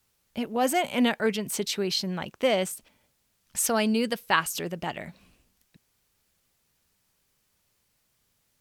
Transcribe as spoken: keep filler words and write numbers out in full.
It wasn't in an urgent situation like this, so I knew the faster the better.